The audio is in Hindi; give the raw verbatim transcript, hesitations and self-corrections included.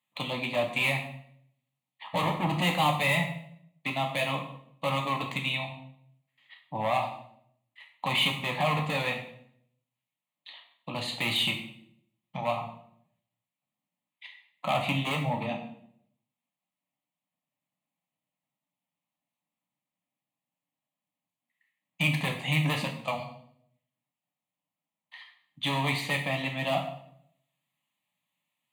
तो लगी जाती है। और उड़ते कहाँ पे है? बिना पैरों पैरों के उड़ती नहीं हो। वाह, कोई शिप देखा उड़ते हुए? बोला स्पेसशिप। वाह, काफी लेम हो गया। हिंट दे हिंट दे सकता हूं, जो इससे पहले मेरा